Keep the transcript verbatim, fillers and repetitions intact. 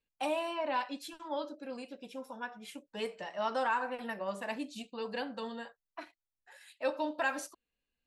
Era, e tinha um outro pirulito que tinha um formato de chupeta. Eu adorava aquele negócio, era ridículo, eu grandona. Eu comprava